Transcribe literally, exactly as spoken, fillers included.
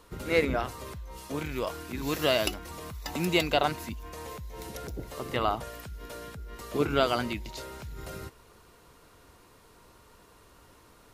നേരിങ്ങ ഒരു രൂപ, ഇത് ഒരു രൂപയാകും ഇന്ത്യൻ കറൻസി. പത്തിയളാ ഒരു രൂപ കളഞ്ഞിട്ടിച്ച്